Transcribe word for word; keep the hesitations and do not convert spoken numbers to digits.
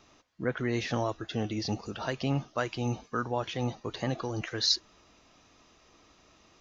Recreational opportunities include hiking, biking, birdwatching, botanical interests,